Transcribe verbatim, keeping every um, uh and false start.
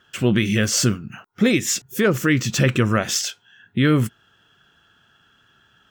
will be here soon. Please, feel free to take your rest. You've